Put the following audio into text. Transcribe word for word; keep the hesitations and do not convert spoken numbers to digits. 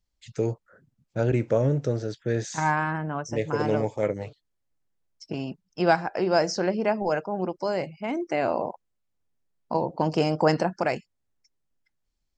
poquito agripado, entonces pues Ah, no, eso es mejor no malo. mojarme. Sí. ¿Y vas, a- y vas- sueles ir a jugar con un grupo de gente o, o con quien encuentras por ahí?